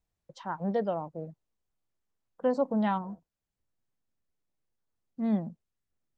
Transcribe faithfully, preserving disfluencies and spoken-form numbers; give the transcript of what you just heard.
잘 안 되더라고. 그래서 그냥, 음,